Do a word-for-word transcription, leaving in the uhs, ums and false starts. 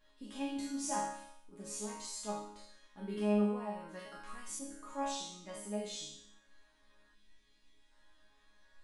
He came to himself with a slight start and became aware of an oppressive, crushing desolation.